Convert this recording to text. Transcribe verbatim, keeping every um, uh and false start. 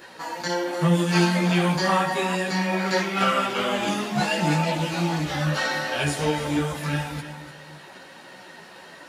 Rolling in your pocket, rolling on a penny. As for your friend,